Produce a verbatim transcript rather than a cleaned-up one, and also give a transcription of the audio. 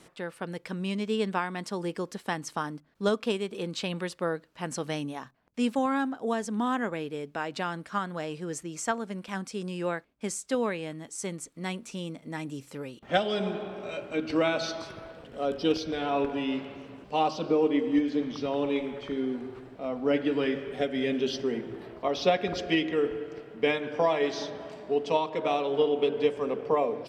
from the Community Environmental Legal Defense Fund, located in Chambersburg, Pennsylvania. The forum was moderated by John Conway, who is the Sullivan County, New York historian since nineteen ninety-three. Helen uh, addressed uh, just now the possibility of using zoning to uh, regulate heavy industry. Our second speaker, Ben Price, will talk about a little bit different approach.